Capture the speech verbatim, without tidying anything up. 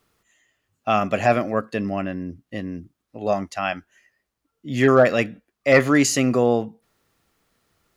um, but haven't worked in one in, in a long time. You're right. Like every single